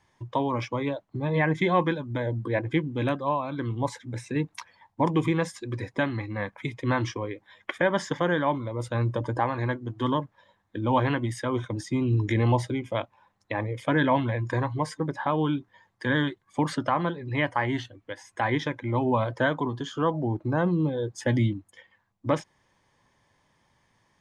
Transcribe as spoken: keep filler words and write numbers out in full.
متطورة شوية، ما يعني في اه بل... ب... يعني في بلاد اه أقل من مصر، بس ايه برضه في ناس بتهتم هناك، في اهتمام شوية. كفاية بس فرق العملة، مثلا انت بتتعامل هناك بالدولار اللي هو هنا بيساوي خمسين جنيه مصري. ف يعني فرق العملة، انت هنا في مصر بتحاول تلاقي فرصة عمل ان هي تعيشك، بس تعيشك اللي هو تاكل وتشرب وتنام آه، سليم بس.